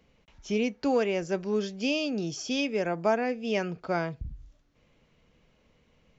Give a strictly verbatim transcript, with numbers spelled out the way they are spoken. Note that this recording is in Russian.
территория заблуждений северо боровенко